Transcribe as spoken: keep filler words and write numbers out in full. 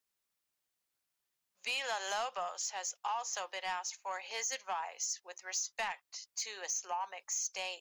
Villalobos has also been asked for his advice with respect to Islamic State.